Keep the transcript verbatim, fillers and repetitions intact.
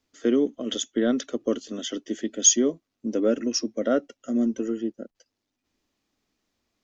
Fer-ho els aspirants que portin la certificació d'haver-lo superat amb anterioritat.